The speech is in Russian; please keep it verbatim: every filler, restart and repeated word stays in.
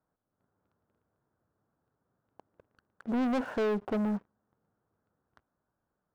Лиза Шейкина.